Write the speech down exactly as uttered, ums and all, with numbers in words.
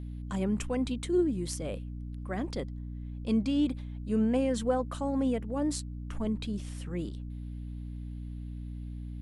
I am twenty-two, you say. Granted. Indeed, you may as well call me at once twenty-three.